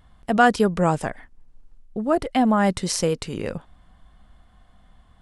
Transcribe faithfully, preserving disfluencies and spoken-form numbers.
About your brother. What am I to say to you?